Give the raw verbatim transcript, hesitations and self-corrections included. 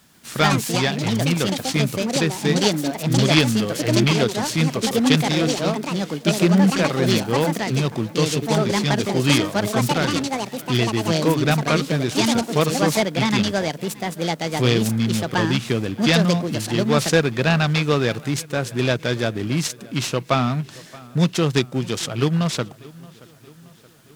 Francia en mil ochocientos trece, muriendo en mil ochocientos ochenta y ocho, y que nunca renegó ni ocultó su condición de judío. Al contrario, le dedicó gran parte de sus esfuerzos y tiempo. Fue un niño prodigio del piano y llegó a ser gran amigo de artistas de la talla de Liszt y Chopin, muchos de cuyos alumnos